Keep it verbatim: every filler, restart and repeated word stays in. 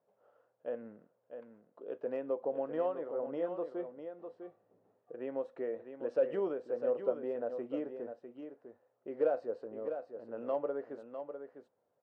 en, en teniendo comunión teniendo y reuniéndose, y reuniéndose. Pedimos que pedimos les ayude, Señor, les ayude, también, Señor, a seguirte. También a seguirte. Y gracias, Señor, y gracias, en, Señor. El nombre de Jesús. En el nombre de Jesús.